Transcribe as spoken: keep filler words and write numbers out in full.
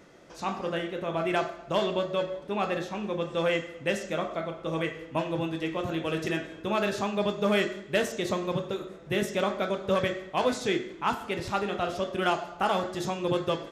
সাম্প্রদায়িকতাবাদীরা দলবদ্ধ, তোমাদের সংঘবদ্ধ হয়ে দেশকে রক্ষা করতে হবে। বঙ্গবন্ধু যে কথাটি বলেছিলেন, তোমাদের সংঘবদ্ধ হয়ে দেশকে সংঘবদ্ধ দেশকে রক্ষা করতে হবে। অবশ্যই আজকের স্বাধীনতার শত্রুরা তারা হচ্ছে সংঘবদ্ধ।